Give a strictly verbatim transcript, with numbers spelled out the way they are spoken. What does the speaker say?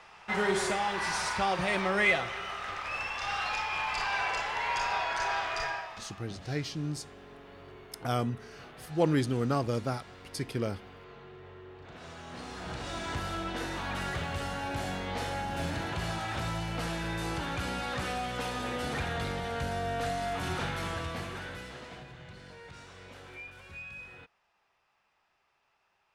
Andrew's song, this is called Hey Maria. So presentations. Um, for one reason or another, that particular